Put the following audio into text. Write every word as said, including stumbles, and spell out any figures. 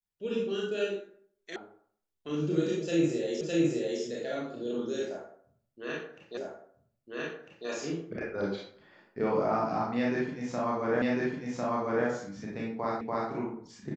por enquanto é, é onde tu consegue dizer, é isso, consegue dizer, é isso daquela madeira, né? Né? É assim? Verdade. Eu, a, a minha definição agora, a minha definição agora é assim: você tem quatro, quatro, você